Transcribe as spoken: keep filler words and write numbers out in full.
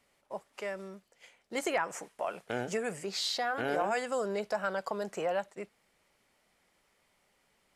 och um, lite grann fotboll. Mm. Eurovision, mm. jag har ju vunnit och han har kommenterat